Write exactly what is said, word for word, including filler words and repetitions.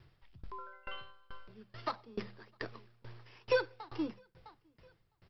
You fucking psycho. You fucking